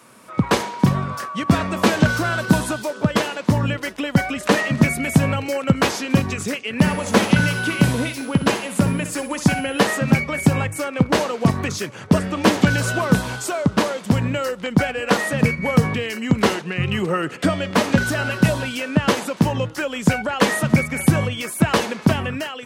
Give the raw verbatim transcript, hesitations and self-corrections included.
You about to feel the chronicles of a bionicle lyric, lyrically spitting, dismissing. I'm on a mission and just hitting. Now it's written and kitten, hitting with mittens. I'm missing, wishing, man, listen. I glisten like sun and water while fishing. Bust the move in this word. Serve words with nerve embedded. I said it word, damn you nerd, man, you heard. Coming from the town of Illy and alleys are full of Phillies and rallies. Suckers get silly and Sally, them found in alleys.